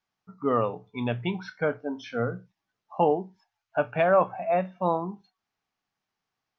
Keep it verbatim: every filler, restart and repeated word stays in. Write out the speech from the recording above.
A girl in a pink skirt and shirt holds a pair of headphones